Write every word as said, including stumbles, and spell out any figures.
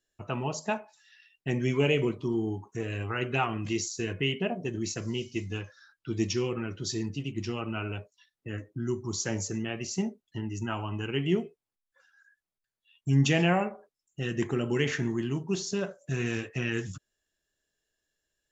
Marta Mosca, and we were able to uh, write down this uh, paper that we submitted uh, to the journal, to scientific journal uh, Lupus Science and Medicine, and is now under review. In general, uh, the collaboration with Lupus uh, uh,